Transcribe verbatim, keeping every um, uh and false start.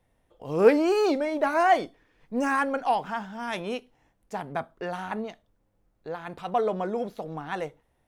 เฮ้ยไม่ได้งานมันออกฮ่าๆอย่างนี้จัดแบบร้านเนี่ยร้านพระบรมรูปทรงม้าเลย